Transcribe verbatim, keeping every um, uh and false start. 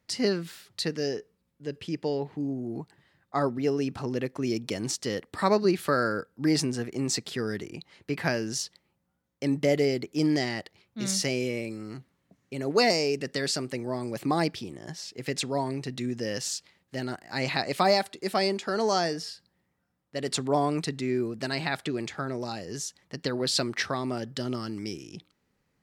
to the the people who are really politically against it, probably for reasons of insecurity, because embedded in that mm. is saying, in a way, that there's something wrong with my penis. If it's wrong to do this, then I, I ha- if I have to, if I internalize that it's wrong to do, then I have to internalize that there was some trauma done on me.